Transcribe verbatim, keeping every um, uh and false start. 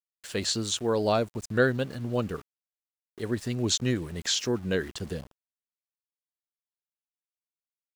Faces were alive with merriment and wonder. Everything was new and extraordinary to them.